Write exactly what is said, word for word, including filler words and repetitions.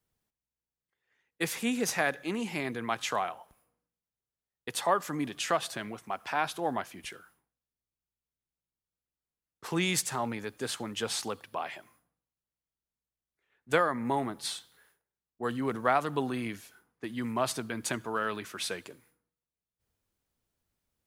If he has had any hand in my trial, it's hard for me to trust him with my past or my future. Please tell me that this one just slipped by him. There are moments where you would rather believe that you must have been temporarily forsaken.